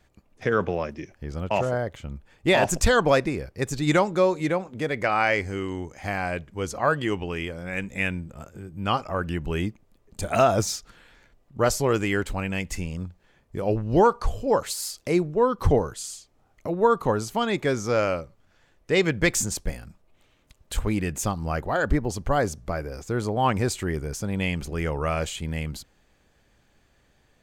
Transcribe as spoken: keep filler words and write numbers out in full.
Terrible idea. He's an attraction. Awful. Yeah, Awful. It's a terrible idea. It's a, you don't go. You don't get a guy who had was arguably and and uh, not arguably to us Wrestler of the Year twenty nineteen. A workhorse, a workhorse, a workhorse. It's funny because uh, David Bixenspan tweeted something like, "Why are people surprised by this? There's a long history of this," and he names Lio Rush. He names